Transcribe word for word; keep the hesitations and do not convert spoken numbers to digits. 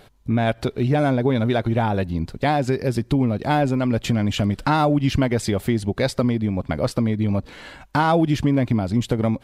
mert jelenleg olyan a világ, hogy rálegyint, hogy ez, ez egy túl nagy, á, ezzel nem lehet csinálni semmit, á, úgyis megeszi a Facebook ezt a médiumot, meg azt a médiumot, á, úgyis mindenki már az Instagram,